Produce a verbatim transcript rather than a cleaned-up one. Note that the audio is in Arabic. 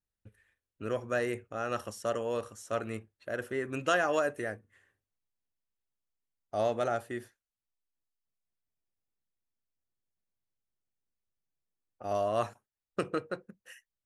نروح بقى ايه، انا اخسره وهو يخسرني، مش عارف ايه، بنضيع وقت يعني. اه بلعب فيفا. اه.